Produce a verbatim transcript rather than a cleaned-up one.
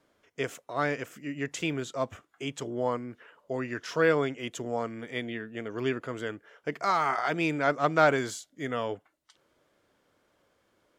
if I if your team is up eight to one or you're trailing eight to one and your you know reliever comes in, like ah, I mean I'm I'm not as you know